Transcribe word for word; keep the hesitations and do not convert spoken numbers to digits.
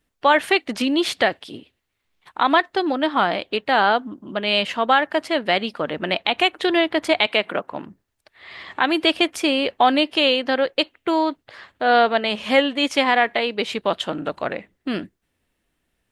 Perfect জিনিসটা কি? আমার তো মনে হয় এটা মানে সবার কাছে ভ্যারি করে, মানে এক একজনের কাছে এক এক রকম। আমি দেখেছি অনেকেই ধরো একটু আহ, মানে হেলদি চেহারাটাই বেশি পছন্দ করে। হুম।